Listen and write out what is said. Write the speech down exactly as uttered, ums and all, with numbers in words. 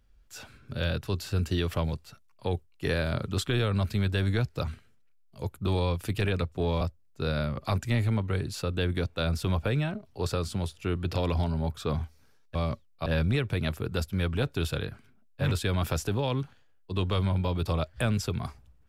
eh, tjugohundratio och framåt. Och eh, då skulle jag göra någonting med David Guetta. Och då fick jag reda på att eh, antingen kan man pröjsa David Guetta en summa pengar och sen så måste du betala honom också eh, mer pengar för desto mer biljetter du säljer. Mm. Eller så gör man festival och då behöver man bara betala en summa.